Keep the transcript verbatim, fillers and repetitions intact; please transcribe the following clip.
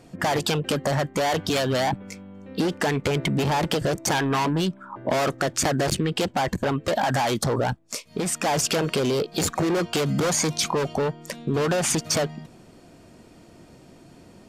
कार्यक्रम के तहत तैयार किया गया ई कंटेंट बिहार के कक्षा नौवीं और कक्षा दसवीं के पाठ्यक्रम पर आधारित होगा। इस कार्यक्रम के लिए स्कूलों के दो शिक्षकों को नोडल शिक्षक